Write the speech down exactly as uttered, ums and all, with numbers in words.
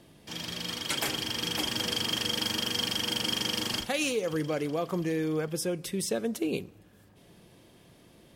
Hey everybody, welcome to episode two seventeen.